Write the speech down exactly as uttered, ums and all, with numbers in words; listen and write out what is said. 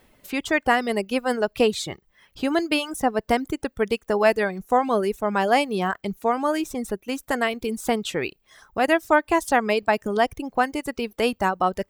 future time in a given location. Human beings have attempted to predict the weather informally for millennia and formally since at least the nineteenth century. Weather forecasts are made by collecting quantitative data about the